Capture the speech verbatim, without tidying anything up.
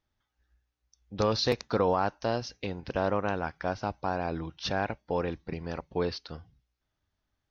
Doce croatas entraron a la casa para luchar por el primer puesto.